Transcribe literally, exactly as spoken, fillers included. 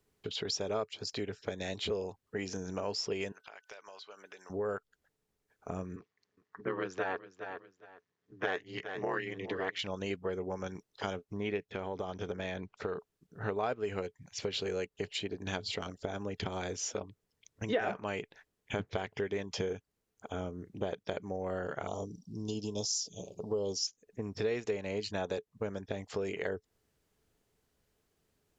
were set up just due to financial reasons mostly, and the fact that most women didn't work. Um, there was that that that more unidirectional need where the woman kind of needed to hold on to the man for her livelihood, especially like if she didn't have strong family ties. So I think yeah. that might have factored into um, that that more um, neediness. Whereas in today's day and age, now that women thankfully are